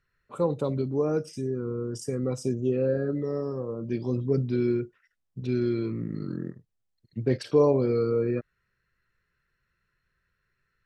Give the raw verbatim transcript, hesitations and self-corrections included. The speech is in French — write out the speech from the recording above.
Après, en termes de boîtes, c'est euh, C M A seize euh, des grosses boîtes de, de, d'export euh,